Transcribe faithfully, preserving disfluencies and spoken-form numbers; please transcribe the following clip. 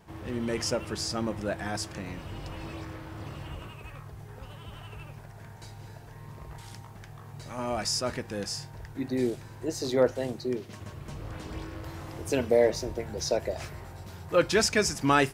Maybe makes up for some of the ass pain. Oh, I suck at this. You do. This is your thing, too. It's an embarrassing thing to suck at. Look, just because it's my